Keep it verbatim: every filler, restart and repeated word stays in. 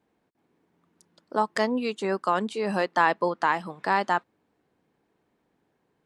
落緊雨仲要趕住去大埔大鴻街搭